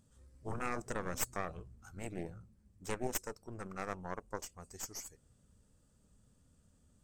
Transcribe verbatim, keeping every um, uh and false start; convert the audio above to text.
Una altra vestal, Emília, ja havia estat condemnada a mort pels mateixos fets.